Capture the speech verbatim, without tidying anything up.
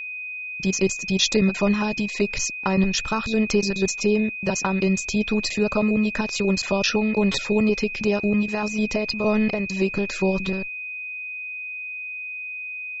Dies ist die Stimme von Hadifix, einem Sprachsynthesesystem, das am Institut für Kommunikationsforschung und Phonetik der Universität Bonn entwickelt wurde.